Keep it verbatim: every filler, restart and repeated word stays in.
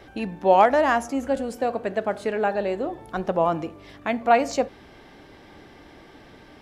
ఈ బార్డర్ యాస్టీస్గా చూస్తే ఒక పెద్ద పట్టు చీరలాగా లేదు, అంత బాగుంది. అండ్ ప్రైస్ చెప్